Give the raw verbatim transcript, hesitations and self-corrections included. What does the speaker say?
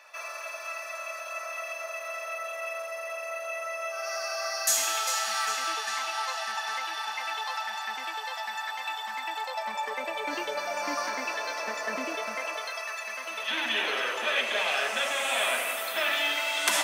Junior playing guy number one.